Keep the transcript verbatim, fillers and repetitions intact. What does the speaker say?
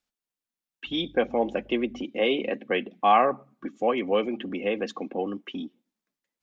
P performs activity A at rate R before evolving to behave as component P.